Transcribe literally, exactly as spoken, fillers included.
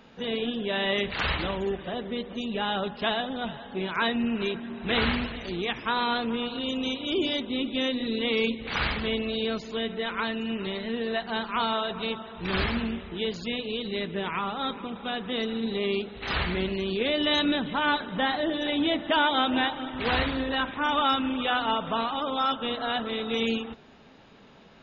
لو خبت يا كف عني من يحاميني تقلي من يصد عني الأعادي من يزيل بعاطفة ذلي من يلم هذا اليتامى والحرم يا باغ أهلي